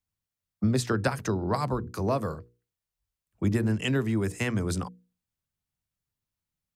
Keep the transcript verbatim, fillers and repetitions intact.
Mister Doctor Robert Glover. We did an interview with him. It was an